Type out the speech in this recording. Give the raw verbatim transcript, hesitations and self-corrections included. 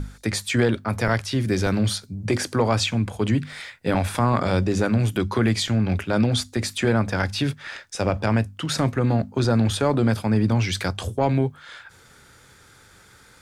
textuelles interactives, des annonces d'exploration de produits et enfin euh, des annonces de collection. Donc l'annonce textuelle interactive, ça va permettre tout simplement aux annonceurs de mettre en évidence jusqu'à trois mots